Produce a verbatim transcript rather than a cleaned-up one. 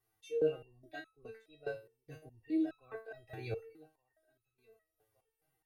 de la voluntat col·lectiva de complir l'acord anterior.